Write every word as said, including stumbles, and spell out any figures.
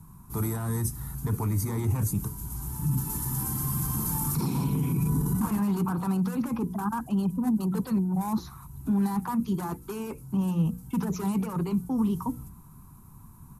autoridades de policía y ejército? Bueno, en el departamento del Caquetá en este momento tenemos una cantidad de eh, situaciones de orden público